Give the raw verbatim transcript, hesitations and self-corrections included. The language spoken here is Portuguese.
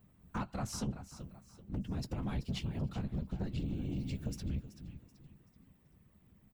atração, atração, atração. Muito mais para marketing. É um cara que vai cuidar de, de customer.